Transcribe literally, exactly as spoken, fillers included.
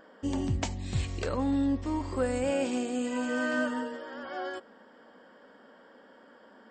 永不会。